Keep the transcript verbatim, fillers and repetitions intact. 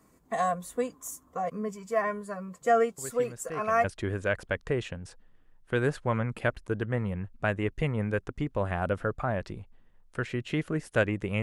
um, sweets, like midget jams and jellied was sweets. And I... As to his expectations, for this woman kept the dominion by the opinion that the people had of her piety, for she chiefly studied the